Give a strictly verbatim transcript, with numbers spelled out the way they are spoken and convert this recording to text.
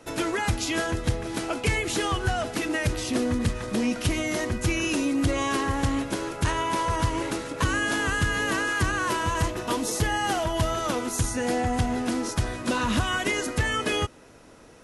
Direction, a game show, love, connection. We can't deny. I, I, I'm so obsessed. My heart is